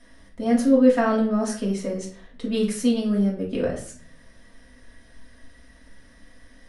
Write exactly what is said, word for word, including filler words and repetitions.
The answer will be found in most cases to be exceedingly ambiguous.